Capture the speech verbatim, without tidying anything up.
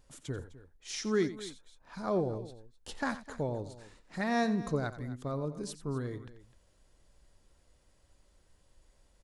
shrieks, howls, catcalls, hand clapping followed this parade.